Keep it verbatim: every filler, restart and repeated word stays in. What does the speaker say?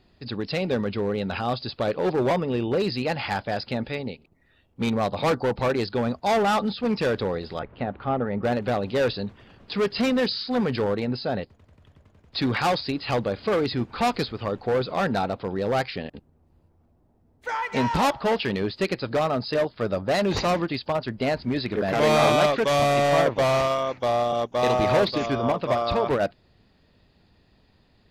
to retain their majority in the House despite overwhelmingly lazy and half-assed campaigning. Meanwhile, the Hardcore Party is going all out in swing territories like Camp Connery and Granite Valley Garrison to retain their slim majority in the Senate. Two House seats held by furries who caucus with hardcores are not up for re-election. In pop culture news, tickets have gone on sale for the Vanu Sovereignty-sponsored dance music event, Electric Carnival. It'll be hosted through the month of October at